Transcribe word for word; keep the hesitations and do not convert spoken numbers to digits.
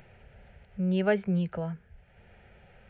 не возникло